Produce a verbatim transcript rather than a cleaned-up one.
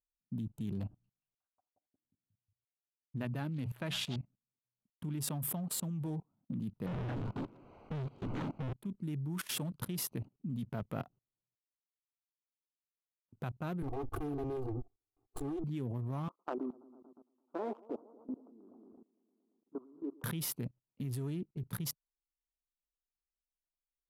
dit-il. La dame est fâchée. Tous les enfants sont beaux, dit-elle. Toutes les bouches sont tristes, dit papa. Papa veut rentrer à la maison. Il dit au revoir à Louis. Triste, et Zoé est triste.